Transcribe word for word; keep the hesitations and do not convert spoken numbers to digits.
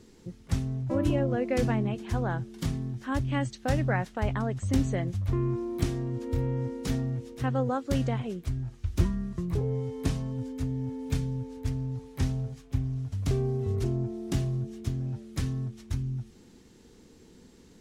Audio logo by Nate Heller. Podcast photograph by Alex Simpson. Have a lovely day.